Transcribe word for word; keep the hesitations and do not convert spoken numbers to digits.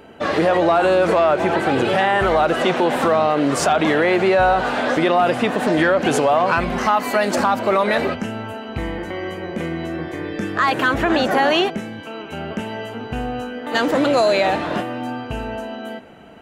We have a lot of uh, people from Japan, a lot of people from Saudi Arabia. We get a lot of people from Europe as well. I'm half French, half Colombian. I come from Italy. I'm from Mongolia.